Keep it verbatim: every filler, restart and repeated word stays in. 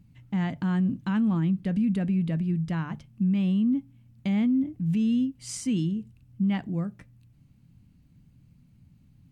at on online, w w w dot maine n v c network